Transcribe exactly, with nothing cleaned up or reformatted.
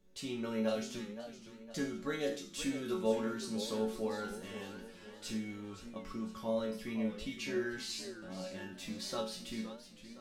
million dollars to to bring it to the voters and so forth, and to approve calling three new teachers uh, and to substitute